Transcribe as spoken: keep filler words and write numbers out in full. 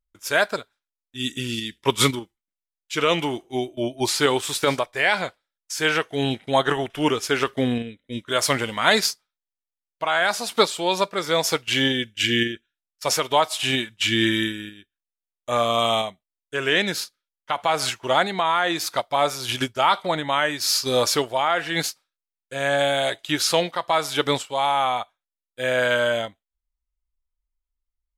etcétera, e, e produzindo, tirando o, o, o seu sustento da terra, seja com, com agricultura, seja com, com criação de animais, para essas pessoas a presença de, de sacerdotes de, de uh, helenes capazes de curar animais, capazes de lidar com animais uh, selvagens, é, que são capazes de abençoar é,